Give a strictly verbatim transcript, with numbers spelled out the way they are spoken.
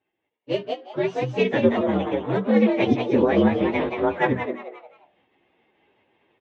え、これ知ってるかどうかわかんないけど、このプロジェクトについて終わりまでわかる。